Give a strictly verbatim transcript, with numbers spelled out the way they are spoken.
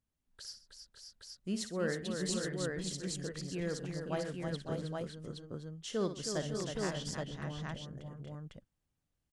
These words, these words, whispered appear from the white of his wife's bosom, chilled the sudden passion that warmed him.